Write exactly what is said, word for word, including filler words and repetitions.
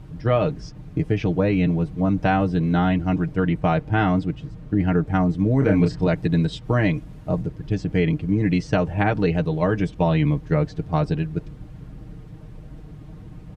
drugs. The official weigh-in was one thousand nine hundred thirty-five pounds, which is three hundred pounds more than was collected in the spring. Of the participating communities, South Hadley had the largest volume of drugs deposited, with